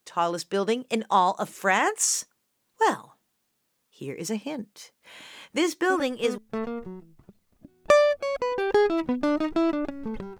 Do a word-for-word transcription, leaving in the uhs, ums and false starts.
tallest building in all of France? Well, here is a hint. This building is...